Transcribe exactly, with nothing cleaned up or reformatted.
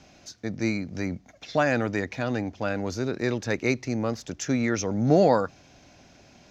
The, the plan or the accounting plan was that it'll take eighteen months to two years or more